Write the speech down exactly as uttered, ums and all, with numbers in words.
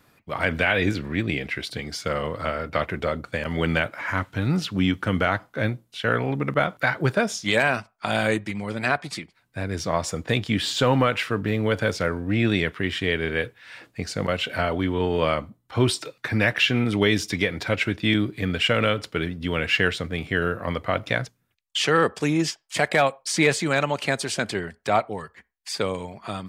I, that is really interesting. So, uh, Doctor Doug Tham, when that happens, will you come back and share a little bit about that with us? Yeah, I'd be more than happy to. That is awesome. Thank you so much for being with us. I really appreciated it. Thanks so much. Uh, we will uh, post connections, ways to get in touch with you in the show notes, but if you want to share something here on the podcast? Sure. Please check out C S U animal cancer center dot org. So um,